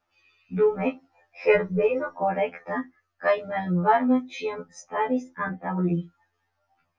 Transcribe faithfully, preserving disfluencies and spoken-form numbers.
Dume Herbeno korekta kaj malvarma ĉiam staris antaŭ li.